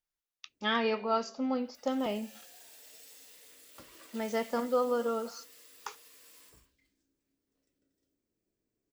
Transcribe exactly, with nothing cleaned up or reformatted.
Ah, eu gosto muito também, mas é tão doloroso.